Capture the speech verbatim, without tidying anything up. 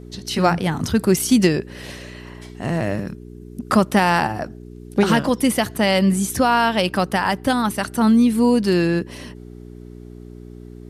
Tu vois, il y a un truc aussi de... Euh, quand t'as oui, raconté non. certaines histoires et quand t'as atteint un certain niveau de...